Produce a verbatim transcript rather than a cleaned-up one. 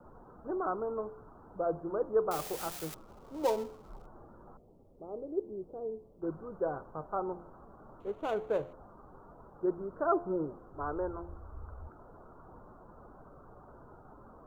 ne maame no ba dwumadie baako ase mmom maame no di kan beduja papa no e kan se de di kan hu maame no